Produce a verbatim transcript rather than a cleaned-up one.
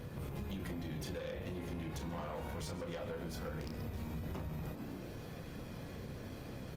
you can do today and you can do tomorrow for somebody out there who's hurting.